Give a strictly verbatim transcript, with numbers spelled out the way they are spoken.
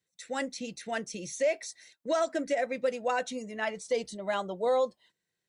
twenty twenty-six. Welcome to everybody watching in the United States and around the world.